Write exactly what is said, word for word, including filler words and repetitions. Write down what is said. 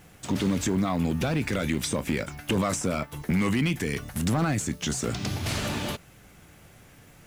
национално Дарик радио в София. Това са новините в дванайсет часа.